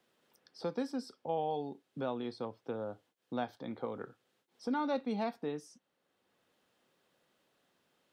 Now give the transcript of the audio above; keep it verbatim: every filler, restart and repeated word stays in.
So this is all values of the left encoder. So now that we have this,